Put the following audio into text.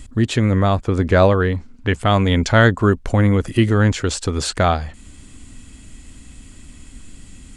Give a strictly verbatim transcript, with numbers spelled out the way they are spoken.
Reaching the mouth of the gallery, they found the entire group pointing with eager interest to the sky.